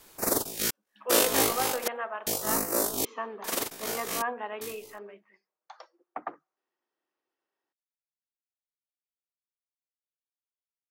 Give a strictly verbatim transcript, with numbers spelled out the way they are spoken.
Horietako bat Oihana Bartra izan da, teilatuan garaile izan baitzen.